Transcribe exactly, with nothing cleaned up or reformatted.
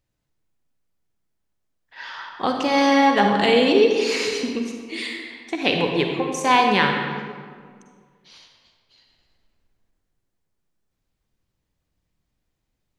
Ok, đồng ý. Chắc hẹn một dịp không xa nhờ.